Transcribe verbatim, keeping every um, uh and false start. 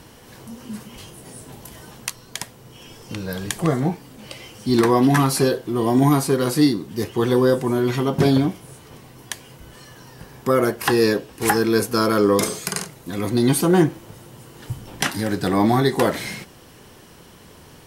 La licuemos y lo vamos a hacer, lo vamos a hacer así. Después le voy a poner el jalapeño para que poderles dar a los, a los niños también. Y ahorita lo vamos a licuar.